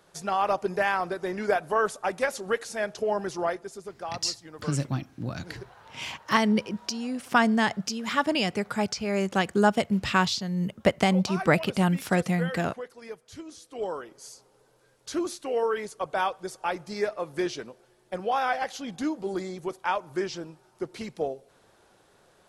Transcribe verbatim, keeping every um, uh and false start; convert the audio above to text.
nod up and down that they knew that verse. I guess Rick Santorum is right. This is a godless universe. Because it won't work. And do you find that, do you have any other criteria like love it and passion, but then well, do you break it down further and go? Quickly of two stories, two stories about this idea of vision and why I actually do believe without vision, the people